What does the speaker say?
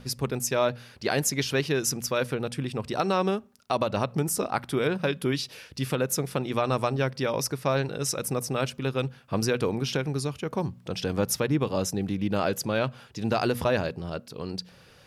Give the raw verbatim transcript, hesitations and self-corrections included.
Potenzial. Die einzige Schwäche ist im Zweifel natürlich noch die Annahme, aber da hat Münster aktuell halt durch die Verletzung von Ivana Wanjak, die ja ausgefallen ist als Nationalspielerin, haben sie halt da umgestellt und gesagt, ja komm, dann stellen wir halt zwei Liberas neben die Lina Alsmeyer, die dann da alle Freiheiten hat. Und